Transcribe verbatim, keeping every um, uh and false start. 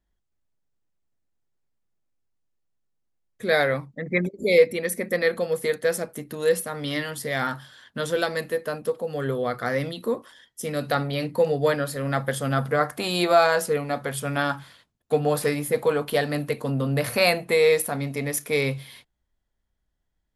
Claro, entiendo que tienes que tener como ciertas aptitudes también, o sea, no solamente tanto como lo académico, sino también como, bueno, ser una persona proactiva, ser una persona, como se dice coloquialmente, con don de gentes, también tienes que